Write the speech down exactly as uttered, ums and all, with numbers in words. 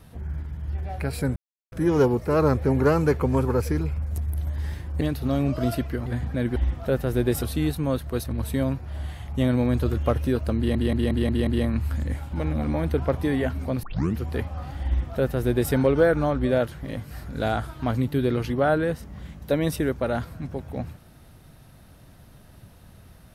¿Qué has sentido debutar ante un grande como es Brasil? ¿no? En un principio de nervios, tratas de nerviosismo, después emoción, y en el momento del partido también, bien, bien, bien, bien, bien, eh, bueno, en el momento del partido ya, cuando te tratas de desenvolver, no olvidar eh, la magnitud de los rivales, también sirve para un poco